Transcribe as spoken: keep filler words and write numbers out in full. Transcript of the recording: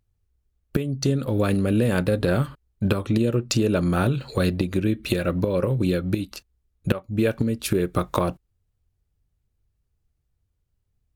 Piny tin owany maleng adada, dok lyero tye lamal wa i digri pyera aboro wi abic, dok byek me cwer pa kot.